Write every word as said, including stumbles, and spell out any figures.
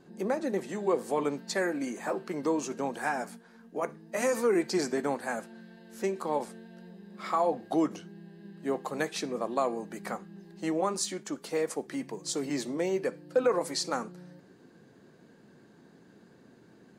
Imagine if you were voluntarily helping those who don't have, whatever it is they don't have. Think of how good your connection with Allah will become. He wants you to care for people. So He's made a pillar of Islam